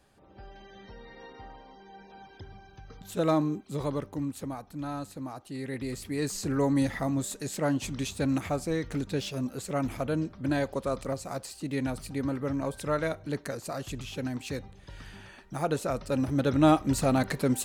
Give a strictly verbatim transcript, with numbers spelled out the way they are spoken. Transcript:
سلام زخبركم سمعتنا سمعتي راديو اس بي اس لومي حاموس عشرين وشدة نحاسة كلتشحن عشرين حدن بناية قطعة ساعات استدينا استديو ملبورن أستراليا لك ساعة شدة مشيت نحد ساعة نحمد بنا مسانا كتم